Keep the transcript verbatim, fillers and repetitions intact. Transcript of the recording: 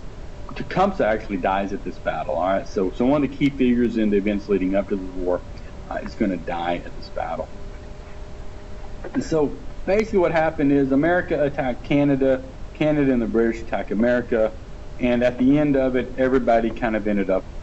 Tecumseh actually dies at this battle. All right, so so one of the key figures in the events leading up to the war uh, is going to die at this battle. And so basically, what happened is America attacked Canada, Canada and the British attacked America, and at the end of it, everybody kind of ended up